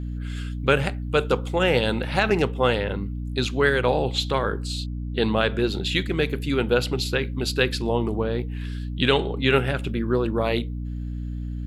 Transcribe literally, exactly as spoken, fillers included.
But but the plan, having a plan, is where it all starts in my business. You can make a few investment mistake, mistakes along the way. You don't you don't have to be really right